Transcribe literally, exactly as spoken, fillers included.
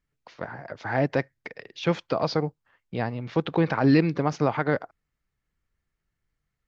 في ح- في حياتك شفت أثره؟ يعني المفروض تكون اتعلمت مثلا لو حاجة